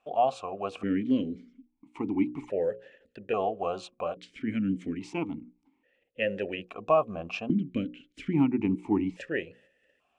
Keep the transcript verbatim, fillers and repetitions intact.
also was very low. For the week before, the bill was but three hundred forty-seven, and the week above mentioned but three hundred forty-three.